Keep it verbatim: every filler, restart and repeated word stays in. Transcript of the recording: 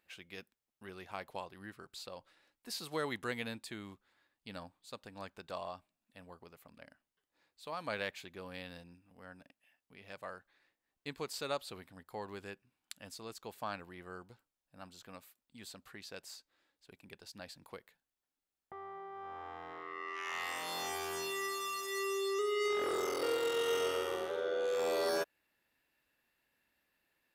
actually get really high quality reverb. So this is where we bring it into, you know, something like the D A W and work with it from there. So I might actually go in and we're in, we have our input set up so we can record with it. And so let's go find a reverb, and I'm just going to use some presets so we can get this nice and quick.